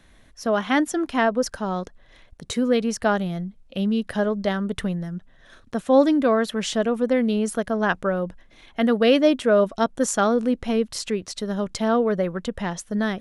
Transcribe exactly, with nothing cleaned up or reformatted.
So a hansom cab was called. The two ladies got in, Amy cuddled down between them. The folding doors were shut over their knees like a lap-robe, and away they drove up the solidly paved streets to the hotel where they were to pass the night.